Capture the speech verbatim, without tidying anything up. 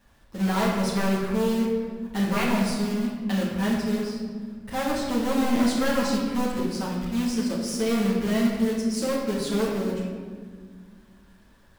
The night was very cool, and Brahmasoon, an apprentice, covered the woman as well as he could with some pieces of sail and blankets sewed with swordwood.